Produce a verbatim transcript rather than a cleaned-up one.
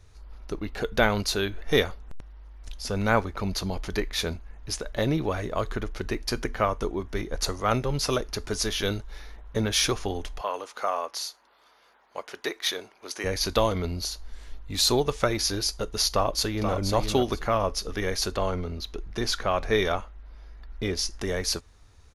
that we cut down to here. So now we come to my prediction. Is there any way I could have predicted the card that would be at a random selector position in a shuffled pile of cards? My prediction was the Ace of Diamonds. You saw the faces at the start, so you know not all the cards are the Ace of Diamonds, but this card here is the Ace of